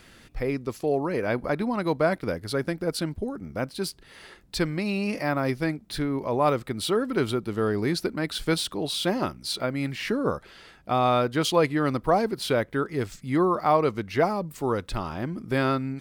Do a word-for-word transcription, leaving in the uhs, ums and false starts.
paid the full rate. I, I do want to go back to that because I think that's important. That's just, to me, and I think to a lot of conservatives at the very least, that makes fiscal sense. I mean, sure, uh, just like you're in the private sector, if you're out of a job for a time, then